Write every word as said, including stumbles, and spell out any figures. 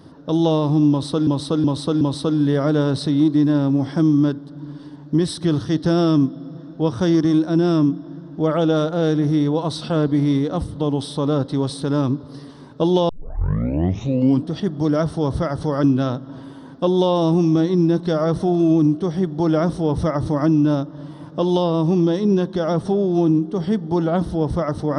اللهم صل صل صل صل على سيدنا محمد مسك الختام وخير الأنام وعلى آله وأصحابه أفضل الصلاة والسلام. اللهم تحب العفو فاعف عنا، اللهم إنك عفو تحب العفو فاعف عنا، اللهم إنك عفو تحب العفو فاعف عنا.